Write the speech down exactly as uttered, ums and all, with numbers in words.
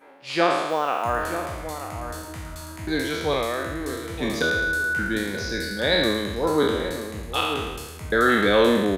just want to argue. Just want to argue. Either just want to argue or just want to... You're being a six man or with uh, very valuable